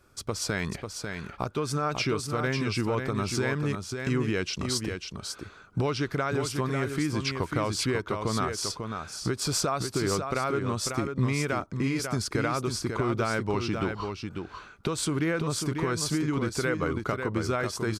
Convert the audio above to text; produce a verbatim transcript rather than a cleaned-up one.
spasenje, spasenje. A to znači, A to ostvarenje znači života na zemlji, na zemlji i u vječnosti. I u vječnosti. Božje kraljevstvo nije fizičko kao svijet oko nas, nas, već se sastoji od pravednosti, mira i istinske radosti koju daje Božji duh. To su vrijednosti koje svi ljudi trebaju kako bi zaista